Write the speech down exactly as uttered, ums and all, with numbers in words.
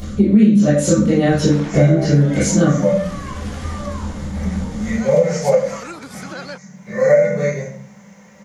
It reads like something out of The Hunter of the Snow. You notice what?